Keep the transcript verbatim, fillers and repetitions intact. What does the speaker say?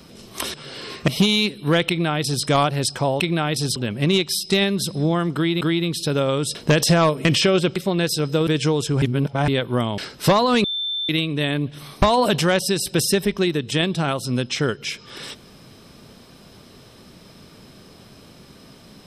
He recognizes God has called, recognizes him, and he extends warm greeting, greetings to those. That's how, and shows the faithfulness of those individuals who have been at Rome. Following greeting, then, Paul addresses specifically the Gentiles in the church.